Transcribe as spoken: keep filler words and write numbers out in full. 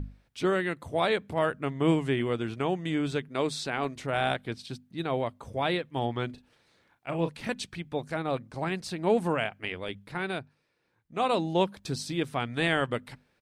during a quiet part in a movie where there's no music, no soundtrack, it's just, you know, a quiet moment, I will catch people kind of glancing over at me, like kind of not a look to see if I'm there, but